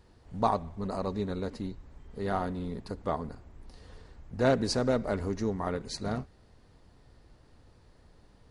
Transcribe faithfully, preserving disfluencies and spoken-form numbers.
بعض من أراضينا التي يعني تتبعنا. ده بسبب الهجوم على الإسلام.